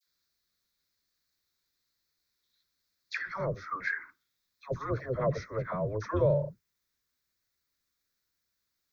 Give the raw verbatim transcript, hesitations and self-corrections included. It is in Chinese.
其实他不是个傻，他不是说他不是个傻，我知道。